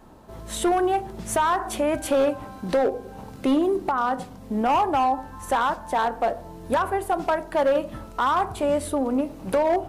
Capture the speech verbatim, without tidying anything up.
शून्य सात छः छः दो तीन पाँच नौ नौ सात चार पर या फिर संपर्क करें आठ छः शून्य दो